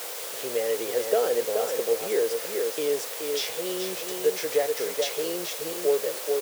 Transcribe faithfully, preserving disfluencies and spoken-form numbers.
humanity has done in the last couple of years is changed the trajectory, changed the orbit.